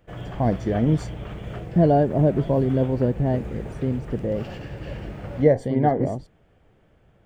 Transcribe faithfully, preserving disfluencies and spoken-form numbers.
Hi James. Hello, I hope this volume level's okay. It seems to be. Yes, Fingers we noticed. Crossed.